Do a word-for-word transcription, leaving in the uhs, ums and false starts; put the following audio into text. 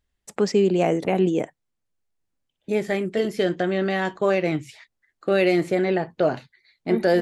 posibilidades realidad. Y esa intención también me da coherencia, coherencia en el actuar. Entonces,